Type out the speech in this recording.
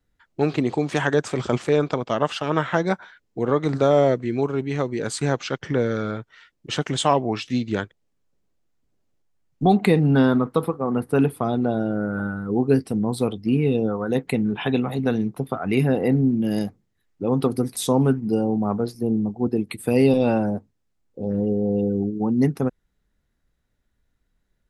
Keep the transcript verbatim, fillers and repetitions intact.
ممكن يكون في حاجات في الخلفية انت ما تعرفش عنها حاجة، والراجل ده بيمر بيها وبيقاسيها بشكل بشكل صعب وشديد يعني. ممكن نتفق أو نختلف على وجهة النظر دي، ولكن الحاجة الوحيدة اللي نتفق عليها إن لو أنت فضلت صامد ومع بذل المجهود الكفاية، آه، وإن أنت